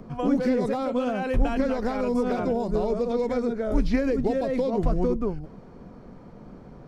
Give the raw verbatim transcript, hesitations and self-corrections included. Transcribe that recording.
O que jogar no lugar do Ronaldo, o dinheiro é igual pra todo mundo.